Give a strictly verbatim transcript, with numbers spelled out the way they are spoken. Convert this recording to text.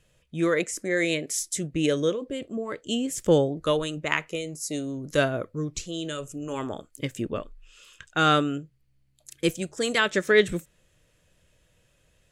your experience to be a little bit more easeful going back into the routine of normal, if you will. Um, if you cleaned out your fridge before,